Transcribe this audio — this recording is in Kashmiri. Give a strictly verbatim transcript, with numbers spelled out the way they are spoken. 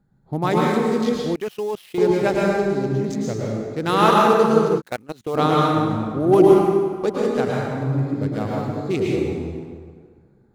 हुमायूं के मुझे सो शेरिया चिनार करने दौरान वो बची तरह बचा